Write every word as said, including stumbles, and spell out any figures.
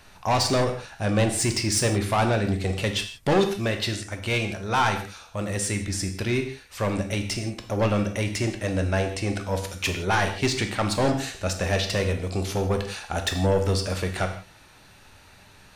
Arsenal and Man City semi-final, and you can catch both matches again live on S A B C three from the eighteenth, well, on the eighteenth and the nineteenth of July. History comes home. That's the hashtag, and looking forward uh, to more of those F A Cup